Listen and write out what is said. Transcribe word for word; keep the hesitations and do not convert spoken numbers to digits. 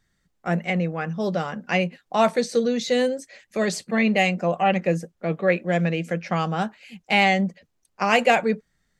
on anyone. Hold on. I offer solutions for a sprained ankle. Arnica is a great remedy for trauma. And I got re-